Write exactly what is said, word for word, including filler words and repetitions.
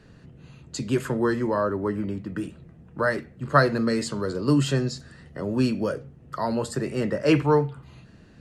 to get from where you are to where you need to be, right? You probably done made some resolutions, and we, what, almost to the end of April.